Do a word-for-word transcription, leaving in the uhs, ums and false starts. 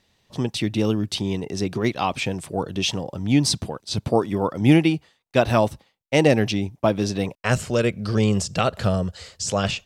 supplement to your daily routine is a great option for additional immune support. Support your immunity, gut health, and energy by visiting athletic greens dot com slash